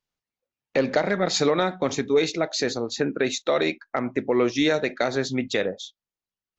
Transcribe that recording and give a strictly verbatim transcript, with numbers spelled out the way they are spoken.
El carrer Barcelona constitueix l'accés al centre històric amb tipologia de cases mitgeres.